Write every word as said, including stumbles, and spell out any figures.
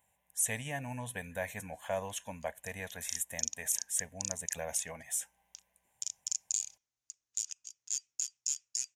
Serían unos vendajes mojados con bacterias resistentes, según las declaraciones.